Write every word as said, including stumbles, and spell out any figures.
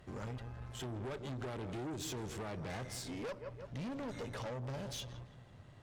right? So what you gotta do is serve fried bats? Yep. Do you know what they call bats?